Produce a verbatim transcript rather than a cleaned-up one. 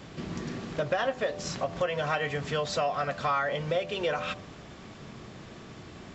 The benefits of putting a hydrogen fuel cell on a car and making it a